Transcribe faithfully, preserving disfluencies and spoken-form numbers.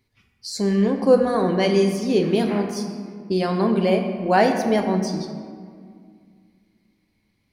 Son nom commun en Malaisie est Meranti et en anglais White Meranti.